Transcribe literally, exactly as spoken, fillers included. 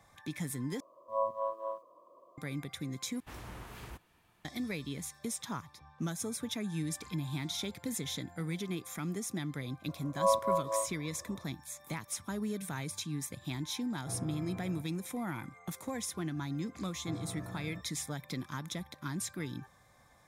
because in this brain between the two and radius is taut. Muscles which are used in a handshake position originate from this membrane and can thus provoke serious complaints. That's why we advise to use the hand-shoe mouse mainly by moving the forearm. Of course, when a minute motion is required to select an object on screen,